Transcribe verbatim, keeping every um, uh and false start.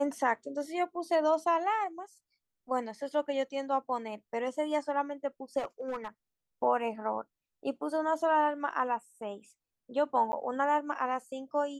Exacto, entonces yo puse dos alarmas. Bueno, eso es lo que yo tiendo a poner, pero ese día solamente puse una por error y puse una sola alarma a las seis. Yo pongo una alarma a las cinco y